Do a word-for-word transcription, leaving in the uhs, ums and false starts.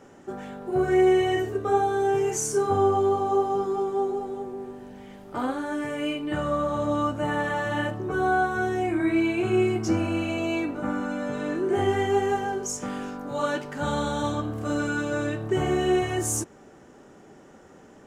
With my soul, I know that my Redeemer lives. What comfort this